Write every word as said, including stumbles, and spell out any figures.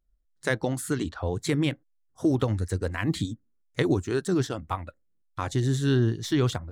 在公司里头见面互动的这个难题，诶，我觉得这个是很棒的啊，其实是是有想得